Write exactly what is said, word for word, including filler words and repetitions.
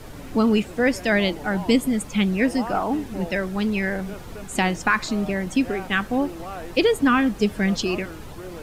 when we first started our business ten years ago with our one year satisfaction guarantee, for example, it is not a differentiator.